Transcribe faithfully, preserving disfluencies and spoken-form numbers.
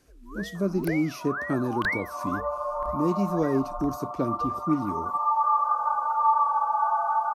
Os fyddi di eisiau panel o goffi, wnei di ddweud wrth y plant i chwilio.